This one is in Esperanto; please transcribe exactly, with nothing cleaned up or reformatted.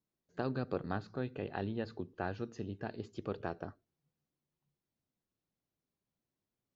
Taŭga por maskoj kaj alia skulptaĵo celita esti portata.